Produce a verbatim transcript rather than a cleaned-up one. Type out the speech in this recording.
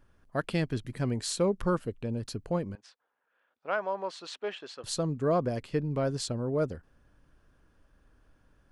Our camp is becoming so perfect in its appointments that I am almost suspicious of some drawback hidden by the summer weather.